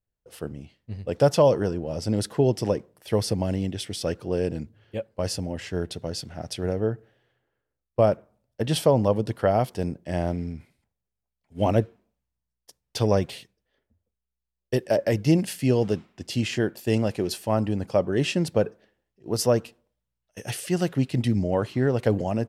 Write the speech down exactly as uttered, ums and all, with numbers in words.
for me. Mm-hmm. Like that's all it really was. And it was cool to like throw some money and just recycle it and yep. buy some more shirts or buy some hats or whatever. But I just fell in love with the craft and, and wanted to like, it, I, I didn't feel the, the t-shirt thing. Like it was fun doing the collaborations, but it was like, I feel like we can do more here. Like I wanted